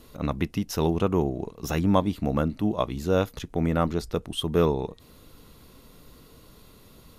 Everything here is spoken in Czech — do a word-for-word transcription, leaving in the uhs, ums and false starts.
nabitý celou řadou zajímavých momentů a výzev. Připomínám, že jste působil